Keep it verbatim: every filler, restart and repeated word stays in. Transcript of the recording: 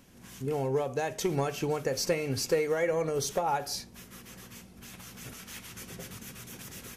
You don't want to rub that too much. You want that stain to stay right on those spots.